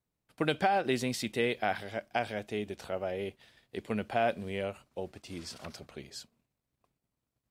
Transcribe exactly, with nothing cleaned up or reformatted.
pour ne pas les inciter à arrêter de travailler et pour ne pas nuire aux petites entreprises.